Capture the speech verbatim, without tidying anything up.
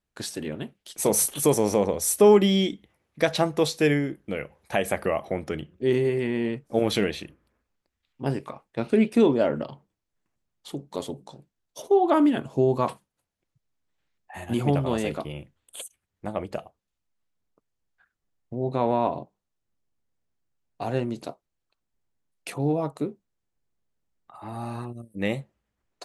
くしてるよね、きっそう、と。すそうそうそうそう、ストーリーがちゃんとしてるのよ、対策は、本当に。ええ面白いし。マジか。逆に興味あるな。そっかそっか。邦画見ないの邦画。えー、日何見たかな、本の映画。最近。なんか見た。邦画は、あれ見た。凶悪あー、ね。